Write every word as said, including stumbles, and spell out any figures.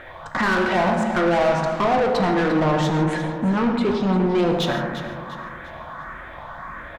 Contest aroused all the tender emotions known to human nature.